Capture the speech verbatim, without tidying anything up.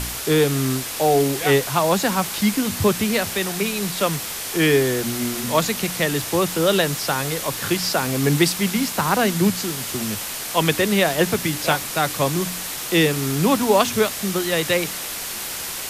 øhm, og ja. øh, har også haft kigget på det her fænomen, som øh, også kan kaldes både fædrelandssange og krigssange. Men hvis vi lige starter i nutiden, Sune, og med den her alfabetsang, der er kommet. Øh, nu har du også hørt den, ved jeg, i dag.